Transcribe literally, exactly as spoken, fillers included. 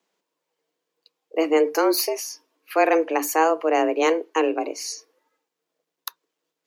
Desde entonces fue reemplazado por Adrián Álvarez.